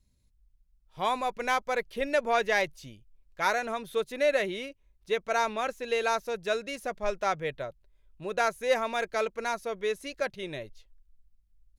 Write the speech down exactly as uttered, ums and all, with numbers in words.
हम अपना पर खिन्न भऽ जाइत छी कारण हम सोचने रही जे परामर्श लेलासँ जल्दी सफलता भेटत, मुदा से हमर कल्पनासँ बेसी कठिन अछि।